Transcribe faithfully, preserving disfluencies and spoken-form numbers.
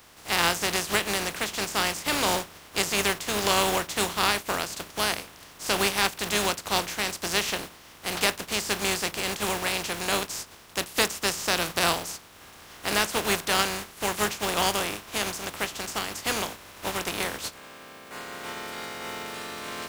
as it is written in the Christian Science hymnal, is either too low or too high for us to play. So we have to do what's called transposition and get the piece of music into a range of notes that fits this set of bells. And that's what we've done for virtually all the hymns in the Christian Science hymnal over the years.